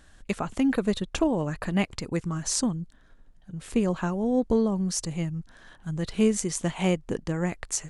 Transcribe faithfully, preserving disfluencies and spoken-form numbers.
If I think of it at all, I connect it with my son, and feel how all belongs to him, and that his is the head that directs it.